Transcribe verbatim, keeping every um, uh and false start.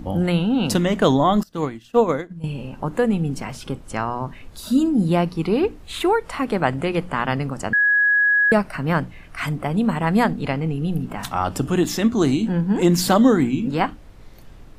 네. To make a long story short. 네, 어떤 의미인지 아시겠죠? 긴 이야기를 short하게 만들겠다라는 거잖아요. 요약하면, 간단히 말하면 이라는 의미입니다. Uh, to put it simply, mm-hmm. in summary, yeah.